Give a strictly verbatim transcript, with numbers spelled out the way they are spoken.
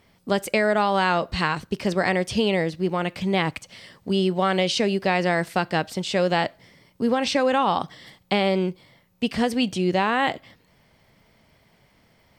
let's air it all out path because we're entertainers. We want to connect. We want to show you guys our fuck ups and show that we want to show it all. And because we do that,